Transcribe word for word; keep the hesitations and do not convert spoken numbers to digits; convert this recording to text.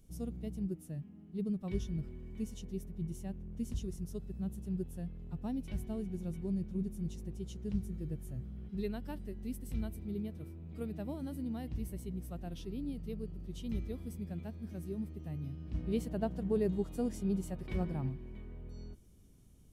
сорок пять мегабайт, либо на повышенных тысяча триста пятьдесят — тысяча восемьсот пятнадцать мегабайт, а память осталась без разгона и трудится на частоте четырнадцать гигагерц. Длина карты триста семнадцать миллиметров. Кроме того, она занимает три соседних слота расширения и требует подключения трех восьмиконтактных разъемов питания. Весит адаптер более двух целых семи десятых килограмма.